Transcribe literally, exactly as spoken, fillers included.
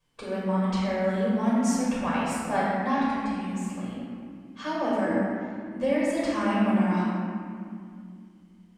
Do it momentarily once or twice, but not continuously. However, there is a time when our